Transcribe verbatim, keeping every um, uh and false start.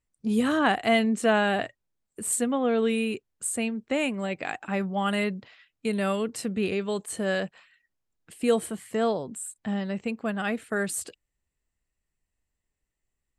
Yeah, and, uh, similarly, same thing, like, I I wanted, you know, to be able to feel fulfilled, and I think when I first